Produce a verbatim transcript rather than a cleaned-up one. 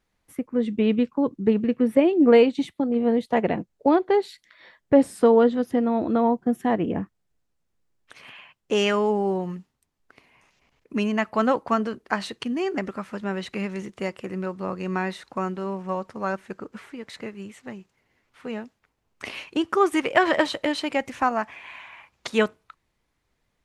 versículos bíblico, bíblicos em inglês disponíveis no Instagram. Quantas pessoas você não, não alcançaria? Eu, menina, quando, quando, acho que nem lembro qual foi a última vez que eu revisitei aquele meu blog, mas quando eu volto lá, eu fico, eu fui eu que escrevi isso, velho. Fui eu. Inclusive, eu, eu, eu cheguei a te falar que eu